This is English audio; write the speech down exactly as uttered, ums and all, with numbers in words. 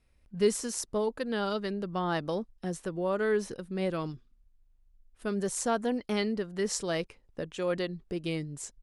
This is spoken of in the Bible as the waters of Merom. From the southern end of this lake, the Jordan begins.